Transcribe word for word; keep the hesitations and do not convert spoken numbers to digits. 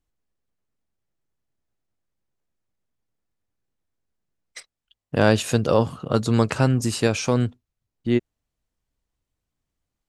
Ja, ich finde auch, also man kann sich ja schon